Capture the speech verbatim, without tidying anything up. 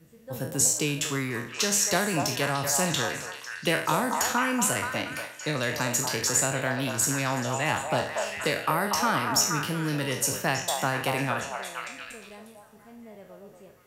At the stage where you're just starting to get off center, there are times, I think, you know, there are times it takes us out at our knees, and we all know that, but there are times we can limit its effect by getting out